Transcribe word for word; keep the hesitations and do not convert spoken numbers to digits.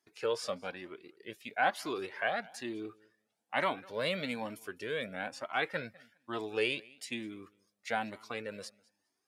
kill somebody. But if you absolutely had to, I don't blame anyone for doing that. So I can relate to John McClane in this